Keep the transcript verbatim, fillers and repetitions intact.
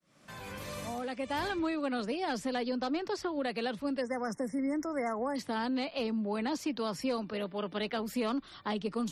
Hola, ¿qué tal? Muy buenos días. El Ayuntamiento asegura que las fuentes de abastecimiento de agua están en buena situación, pero por precaución hay que consumir